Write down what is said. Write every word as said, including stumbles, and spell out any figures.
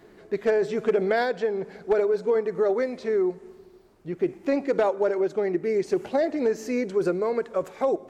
because you could imagine what it was going to grow into. You could think about what it was going to be. So planting the seeds was a moment of hope.